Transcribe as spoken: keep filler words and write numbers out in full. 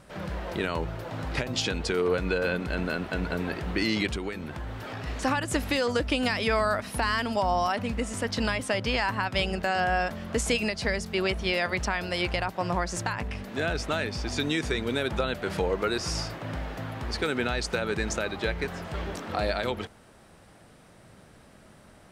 you know, tension to and, and, and, and, and be eager to win. So how does it feel looking at your fan wall? I think this is such a nice idea, having the, the signatures be with you every time that you get up on the horse's back. Yeah, it's nice. It's a new thing. We've never done it before, but it's, it's going to be nice to have it inside the jacket. I, I hope it's